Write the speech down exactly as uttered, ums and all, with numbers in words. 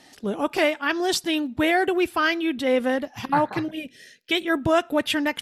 Okay, I'm listening. Where do we find you, David? How can we get your book? What's your next